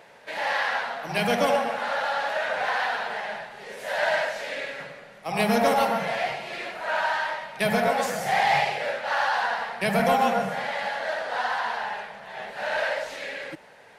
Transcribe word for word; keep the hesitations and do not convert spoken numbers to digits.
I'm never gonna. I'm never gonna. Never gonna say goodbye. Never gonna.